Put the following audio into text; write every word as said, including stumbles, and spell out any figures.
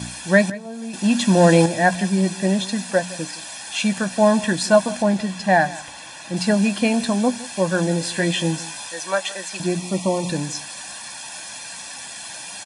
Regularly each morning after he had finished his breakfast, she performed her self-appointed task, until he came to look for her ministrations as much as he did for Thornton's.